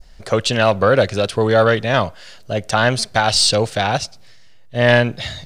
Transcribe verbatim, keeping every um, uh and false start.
coaching in Alberta, because that's where we are right now. Like, times pass so fast. And